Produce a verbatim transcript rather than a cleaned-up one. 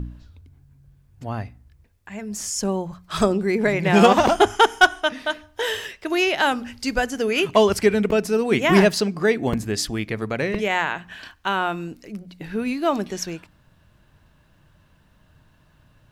Why? I'm so hungry right now. Can we um, do Buds of the Week? Oh, let's get into Buds of the Week. Yeah. We have some great ones this week, everybody. Yeah. Um, who are you going with this week?